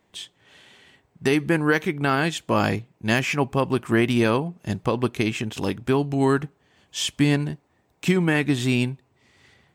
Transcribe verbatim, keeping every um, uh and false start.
They've been recognized by National Public Radio and publications like Billboard, Spin, Q Magazine,